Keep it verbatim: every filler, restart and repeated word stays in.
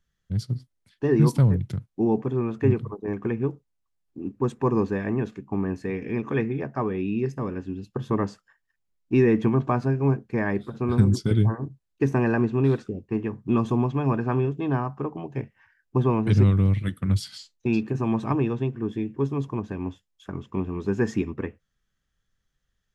Eso Te digo está que bonito. hubo personas que yo conocí en el colegio, pues por doce años que comencé en el colegio y acabé y estaban las mismas personas. Y de hecho me pasa como que hay personas En así que serio. están, que están en la misma universidad que yo. No somos mejores amigos ni nada, pero como que, pues vamos a decir, Pero lo reconoces. sí, que somos amigos, inclusive pues nos conocemos, o sea, nos conocemos desde siempre.